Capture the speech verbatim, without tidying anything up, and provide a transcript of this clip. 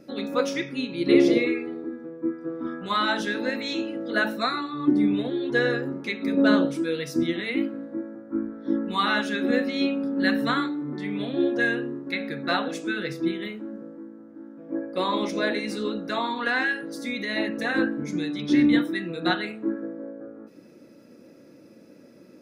Pour une fois que je suis privilégié, moi je veux vivre la fin du monde, quelque part où je peux respirer. Moi je veux vivre la fin du monde, quelque part où je peux respirer. Quand je vois les autres dans leur studette, je me dis que j'ai bien fait de me barrer.